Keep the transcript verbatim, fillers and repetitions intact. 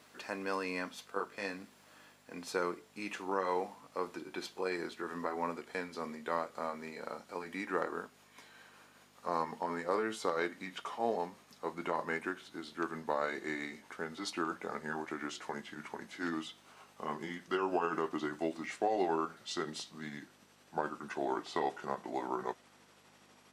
ten milliamps per pin, and so each row of the display is driven by one of the pins on the dot on the uh, L E D driver. Um, on the other side, each column of the dot matrix is driven by a transistor down here, which are just twenty-two twenty-twos. Um, they're wired up as a voltage follower since the microcontroller itself cannot deliver enough